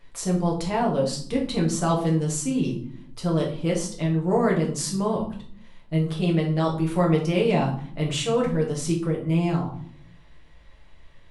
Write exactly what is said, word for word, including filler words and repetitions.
Simple Talus dipped himself in the sea, till it hissed and roared and smoked, and came and knelt before Medea and showed her the secret nail.